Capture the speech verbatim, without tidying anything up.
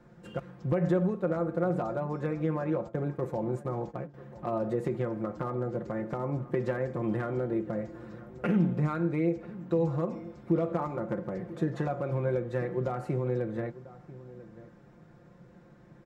but जब वो तनाव इतना ज़्यादा हो जाए कि हमारी ऑप्टिमल परफॉर्मेंस ना हो पाए, जैसे कि हम अपना काम ना कर पाएँ, काम पे जाएं तो हम ध्यान ना दे पाएँ, ध्यान दें तो हम पूरा काम ना कर पाए, चिड़चिड़ापन होने लग जाए, उदासी होने लग जाए,